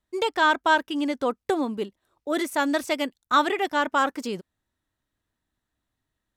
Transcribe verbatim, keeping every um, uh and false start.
എൻറെ കാർ പാർക്കിങ്ങിന് തൊട്ടുമുമ്പിൽ ഒരു സന്ദർശകൻ അവരുടെ കാർ പാർക്ക് ചെയ്തു.